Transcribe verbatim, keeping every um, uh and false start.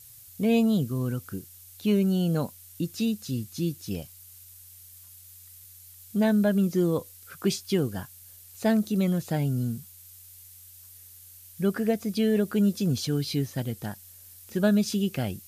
ゼロにーごーろく きゅうにー のいちいちいちいち へ。難波水夫副市長がさんきめの再任。ろくがつじゅうろくにちに召集された燕市議会